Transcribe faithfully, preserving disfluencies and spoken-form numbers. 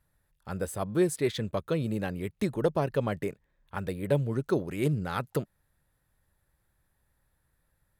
அந்த subway station பக்கம் இனி நான் எட்டிக் கூட பார்க்க மாட்டேன், அந்த இடம் முழுக்க ஒரே நாத்தம்.